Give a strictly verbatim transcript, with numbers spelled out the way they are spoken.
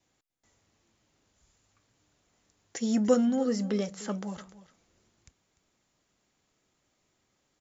ты ебанулась блядь собор